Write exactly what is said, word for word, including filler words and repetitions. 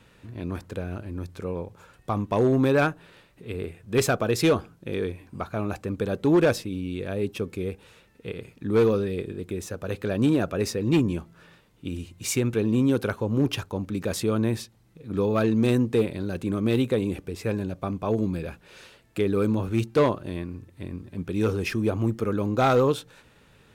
en, nuestra, en nuestro pampa húmeda, eh, desapareció. Eh, bajaron las temperaturas y ha hecho que eh, luego de, de que desaparezca la niña aparece el niño. Y, y siempre el niño trajo muchas complicaciones globalmente en Latinoamérica y en especial en la pampa húmeda, que lo hemos visto en, en, en periodos de lluvias muy prolongados.